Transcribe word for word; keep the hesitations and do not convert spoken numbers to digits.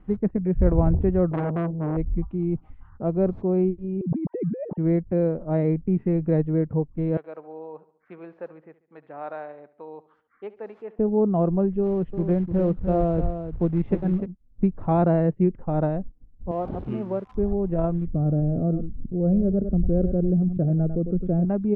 तरीके से डिसएडवांटेज और ड्रॉबैक है, क्योंकि अगर कोई बीटेक ग्रेजुएट आईआईटी से ग्रेजुएट होके अगर वो सिविल सर्विसेज में जा रहा है तो एक तरीके से वो नॉर्मल जो स्टूडेंट है उसका पोजीशन भी खा रहा है, सीट खा रहा है और अपने वर्क पे वो जा नहीं पा रहा है। और वहीं अगर कंपेयर कर ले हम चाइना को, तो चाइना भी